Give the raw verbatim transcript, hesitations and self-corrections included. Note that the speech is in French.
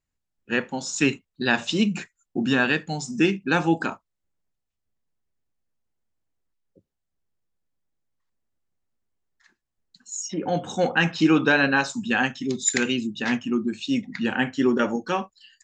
Réponse C, la figue, ou bien réponse D, l'avocat. Si on prend un kilo d'ananas, ou bien un kilo de cerise, ou bien un kilo de figue, ou bien un kilo d'avocat,